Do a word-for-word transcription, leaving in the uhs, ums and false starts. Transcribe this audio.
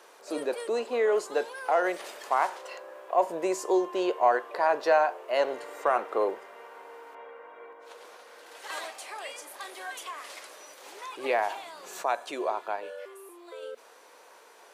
So the two heroes that aren't fat of this ulti are Kaja and Franco. Our turret is under attack. Yeah, fat you, Akai.